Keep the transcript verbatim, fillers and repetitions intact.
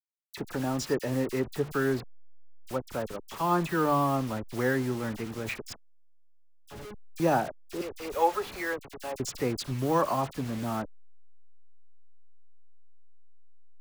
to pronounce it, and it, it differs what side of the pond you're on, like where you learned English. Yeah, it, it, over here in the United States, more often than not,